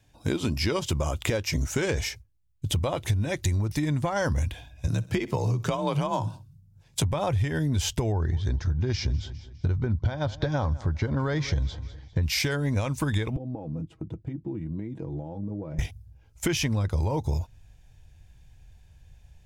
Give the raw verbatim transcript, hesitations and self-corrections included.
isn't just about catching fish. It's about connecting with the environment and the people who call it home. It's about hearing the stories and traditions that have been passed down for generations and sharing unforgettable moments with the people you meet along the way. Fishing like a local